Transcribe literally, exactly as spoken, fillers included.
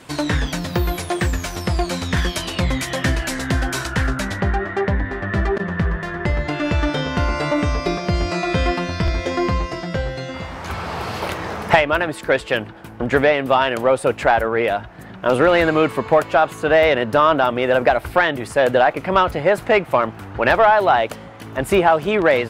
Hey, my name is Christian. I'm Gervais and Vine and Rosso Trattoria. I was really in the mood for pork chops today, and it dawned on me that I've got a friend who said that I could come out to his pig farm whenever I like and see how he raised